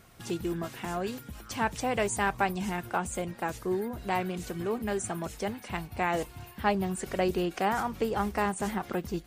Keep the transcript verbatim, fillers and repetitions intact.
ជាយូរមកហើយឆាបឆេះដោយសារបញ្ហាកោះសេនកាគូដែលមានចំនួននៅសមុទ្រចិនខាងកើតហើយនឹងសេចក្តីរាយការណ៍អំពីអង្គការសហប្រជា